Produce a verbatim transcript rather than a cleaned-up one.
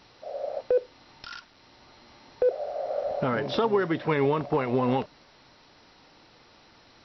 All right, somewhere between one point one one